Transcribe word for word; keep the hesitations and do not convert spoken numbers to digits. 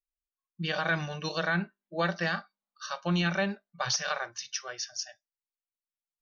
Bigarren Mundu Gerran uhartea japoniarren base garrantzitsua izan zen.